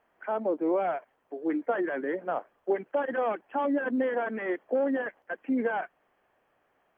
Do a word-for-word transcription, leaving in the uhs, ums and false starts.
ခါမို့သူကဝင်တိုက်တယ်လေနော်ဝင်တိုက်တော့၆ရက်နေ့ကနေ၉ရက်အထိက